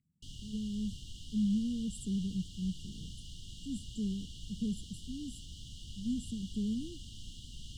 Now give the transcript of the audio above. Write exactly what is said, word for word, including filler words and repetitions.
or a more stable and confident. Just do it, because as soon as you start doing it,